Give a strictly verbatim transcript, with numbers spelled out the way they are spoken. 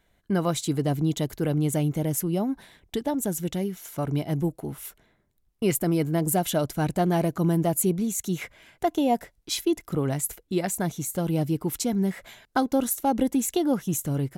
Nowości wydawnicze, które mnie zainteresują, czytam zazwyczaj w formie e-booków. Jestem jednak zawsze otwarta na rekomendacje bliskich, takie jak Świt Królestw, jasna historia wieków ciemnych, autorstwa brytyjskiego historyka